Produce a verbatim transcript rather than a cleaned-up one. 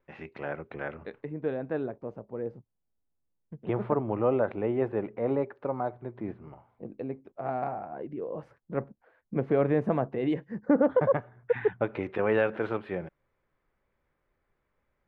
Sí, claro, claro. E- Es intolerante a la lactosa, por eso. ¿Quién formuló las leyes del electromagnetismo? El, elect- Ay, Dios. Rap- Me fui a orden esa materia. Ok, te voy a dar tres opciones.